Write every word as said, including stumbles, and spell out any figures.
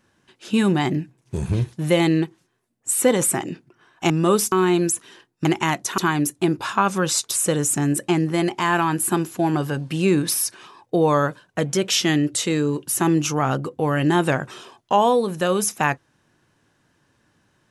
human mm-hmm. than citizen. And most times, and at times, impoverished citizens, and then add on some form of abuse or addiction to some drug or another. All of those factors